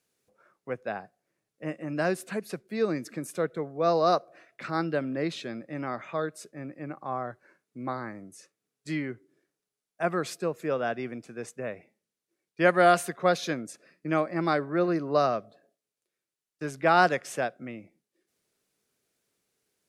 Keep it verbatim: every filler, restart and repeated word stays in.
with that. And, and those types of feelings can start to well up condemnation in our hearts and in our minds. Do you ever still feel that even to this day? Do you ever ask the questions, you know, am I really loved? Does God accept me?